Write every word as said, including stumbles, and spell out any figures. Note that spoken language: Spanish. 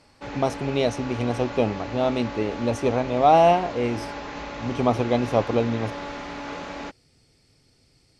más comunidades indígenas autónomas. Nuevamente, la Sierra Nevada es mucho más organizado por las mismas